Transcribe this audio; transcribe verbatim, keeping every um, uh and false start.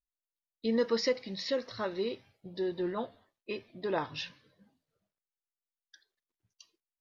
Il ne possède qu'une seule travée de de long et de large.